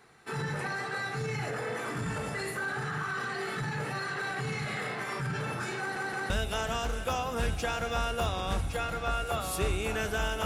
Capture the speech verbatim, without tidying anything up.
قرارگاه کربلا کربلا سینه زن